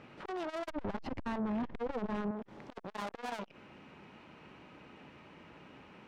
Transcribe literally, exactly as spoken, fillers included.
พรุ่งนี้เราอยู่ราชการนะหรือเราอยู่ยาวด้วย